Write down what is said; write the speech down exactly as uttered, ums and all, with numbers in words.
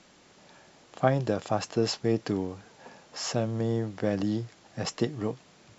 find the fastest way to Valley Estate Road